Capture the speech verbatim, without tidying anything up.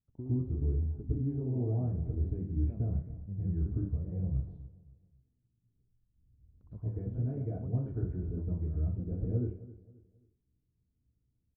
exclusively, but use a little wine for the sake of your stomach and your frequent ailments. Okay, so now you got one scripture that says don't get drunk. You got the other